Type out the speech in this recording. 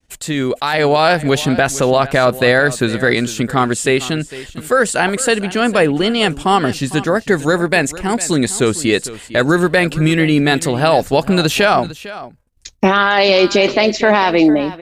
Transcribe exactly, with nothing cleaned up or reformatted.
to Iowa. Wish him best of luck out there. So it was a very interesting conversation. But first, I'm excited to be joined by Lynn Ann Palmer. She's the director of Riverbend's Counseling Associates at Riverbend Community Mental Health. Welcome to the show. Hi, A J. Thanks for having me.